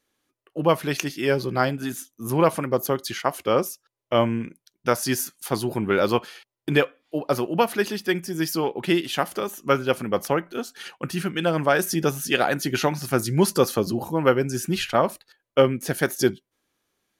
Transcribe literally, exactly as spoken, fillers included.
oberflächlich eher so, nein, sie ist so davon überzeugt, sie schafft das, ähm, dass sie es versuchen will. Also in der Also oberflächlich denkt sie sich so, okay, ich schaffe das, weil sie davon überzeugt ist. Und tief im Inneren weiß sie, dass es ihre einzige Chance ist, weil sie muss das versuchen. Weil wenn sie es nicht schafft, ähm, zerfetzt ihr